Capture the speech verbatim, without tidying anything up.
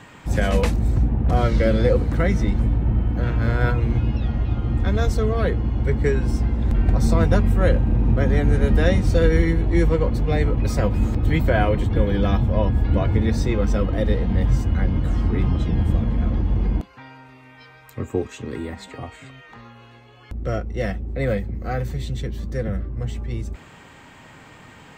Tell I'm going a little bit crazy, um, and that's alright because I signed up for it at the end of the day, so who have I got to blame but myself? To be fair, I would just normally laugh it off, but I can just see myself editing this and cringing the fuck out. Unfortunately, yes, Josh. But yeah, anyway, I had a fish and chips for dinner, mushy peas.